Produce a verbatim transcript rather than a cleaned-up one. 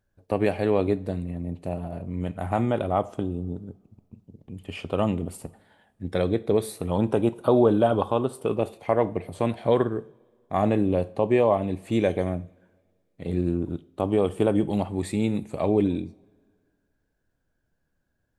الطابية حلوة جدا يعني. انت من اهم الالعاب في ال... في الشطرنج. بس انت لو جيت تبص، لو انت جيت اول لعبة خالص تقدر تتحرك بالحصان حر عن الطابية وعن الفيلة كمان. الطابية والفيلة بيبقوا محبوسين في اول.